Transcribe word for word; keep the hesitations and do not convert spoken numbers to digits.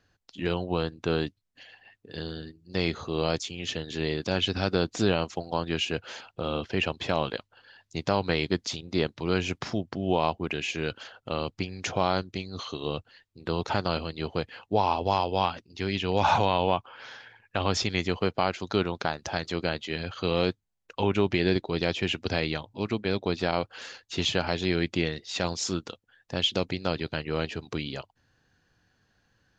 人文的，嗯，内核啊、精神之类的。但是它的自然风光就是呃非常漂亮。你到每一个景点，不论是瀑布啊，或者是呃冰川、冰河，你都看到以后，你就会哇哇哇，你就一直哇哇哇，然后心里就会发出各种感叹，就感觉和欧洲别的国家确实不太一样。欧洲别的国家其实还是有一点相似的，但是到冰岛就感觉完全不一样。